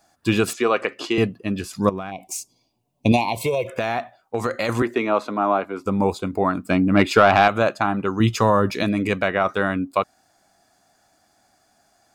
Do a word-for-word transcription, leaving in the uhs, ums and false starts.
to just feel like a kid and just relax. And that, I feel like that over everything else in my life is the most important thing, to make sure I have that time to recharge and then get back out there and fuck.